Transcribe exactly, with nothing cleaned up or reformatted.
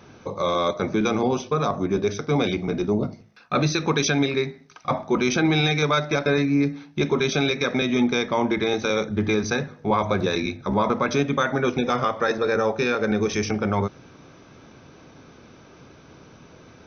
Confusion हो उस पर आप वीडियो देख सकते हो, मैं लिंक में दे दूंगा। अब इससे कोटेशन मिल गई। अब कोटेशन मिलने के बाद क्या करेगी, ये कोटेशन लेके अपने जो इनका अकाउंट डिटेल्स डिटेल्स है वहां पर जाएगी। अब वहां पर परचेज डिपार्टमेंट उसने कहा हाँ प्राइस वगैरह ओके, अगर नेगोशिएशन करना होगा